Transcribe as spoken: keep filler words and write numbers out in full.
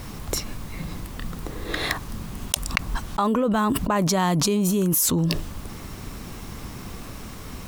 Anglo bang kpaja Gen Z en su.